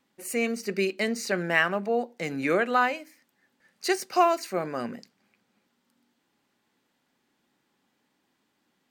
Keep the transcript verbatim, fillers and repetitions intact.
seems to be insurmountable in your life? Just pause for a moment.